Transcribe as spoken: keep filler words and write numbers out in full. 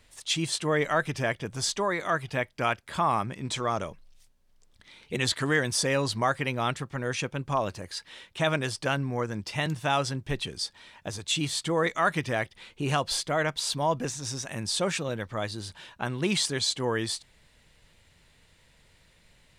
the chief story architect at the story architect dot com in Toronto. In his career in sales, marketing, entrepreneurship, and politics, Kevin has done more than ten thousand pitches. As a chief story architect, he helps startups, small businesses, and social enterprises unleash their stories